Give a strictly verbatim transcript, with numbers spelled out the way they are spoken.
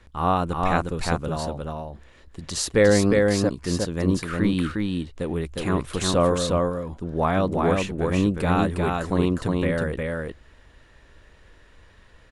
Ah, the pathos, ah, the pathos of, it of it all. The despairing, despairing acceptance, acceptance of any creed, creed that would account, that would for, account sorrow, for sorrow, the wild, wild worship, worship of any God, God who would claim, claim to bear it. Bear it.